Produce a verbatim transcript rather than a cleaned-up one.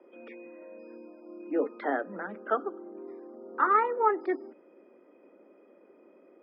Your turn, Michael. I want to